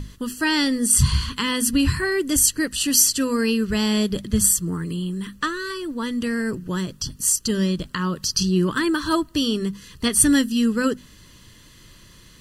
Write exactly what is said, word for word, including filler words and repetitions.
Well, friends, as we heard the scripture story read this morning, I wonder what stood out to you. I'm hoping that some of you wrote